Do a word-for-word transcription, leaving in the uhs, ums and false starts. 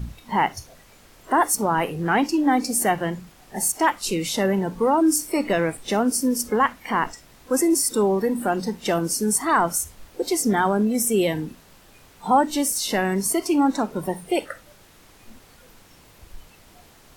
pet. That's why in nineteen ninety-seven, a statue showing a bronze figure of Johnson's black cat was installed in front of Johnson's house, which is now a museum. Hodge is shown sitting on top of a thick